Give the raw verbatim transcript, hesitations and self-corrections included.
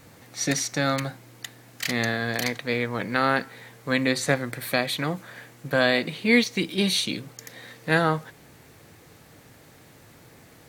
system, uh, activated, whatnot, Windows seven Professional. But here's the issue. Now,